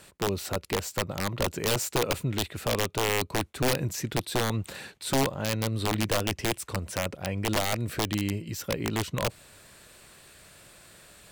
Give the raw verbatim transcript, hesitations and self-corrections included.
Bus hat gestern Abend als erste öffentlich geförderte Kulturinstitution zu einem Solidaritätskonzert eingeladen für die israelischen Opfer